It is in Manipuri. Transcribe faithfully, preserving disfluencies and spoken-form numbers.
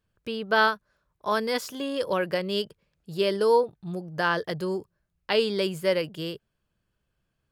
ꯄꯤꯕ ꯑꯣꯅꯦꯁꯂꯤ ꯑꯣꯔꯒꯥꯅꯤꯛ ꯌꯦꯂꯣ ꯃꯨꯛ ꯗꯥꯜ ꯑꯗꯨ ꯑꯩ ꯂꯩꯖꯔꯒꯦ꯫